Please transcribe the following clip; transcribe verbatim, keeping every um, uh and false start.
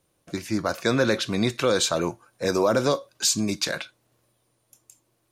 Participación del exministro de Salud, Eduardo Schnitzler.